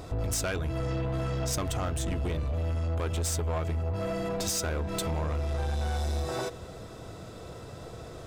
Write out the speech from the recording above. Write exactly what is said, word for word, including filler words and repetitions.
In sailing, sometimes you win by just surviving to sail tomorrow.